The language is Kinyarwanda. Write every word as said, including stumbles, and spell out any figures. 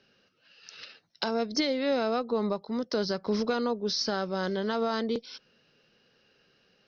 Ababyeyi be baba bagomba kumutoza kuvuga no gusabana n'abandi.